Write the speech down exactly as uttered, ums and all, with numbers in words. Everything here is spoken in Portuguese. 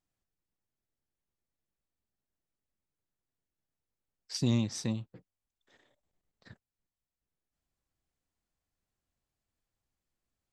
Sim, sim.